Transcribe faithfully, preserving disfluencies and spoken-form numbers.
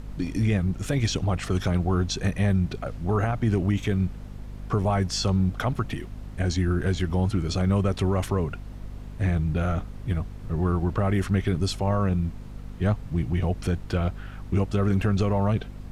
again, thank you so much for the kind words, and, and we're happy that we can provide some comfort to you as you're as you're going through this. I know that's a rough road, and uh, you know, we're we're proud of you for making it this far, and yeah, we we hope that uh, we hope that everything turns out all right.